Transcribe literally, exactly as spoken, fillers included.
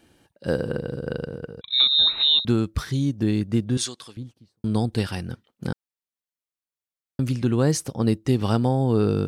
euh, de prix des, des deux autres villes qui sont Nantes et Rennes. Hein. Ville de l'Ouest, on était vraiment euh,